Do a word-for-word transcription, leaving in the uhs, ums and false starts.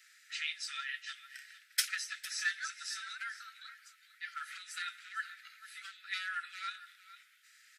chainsaw engine piston descends in the cylinder. It reveals that port, fuel, air, and oil.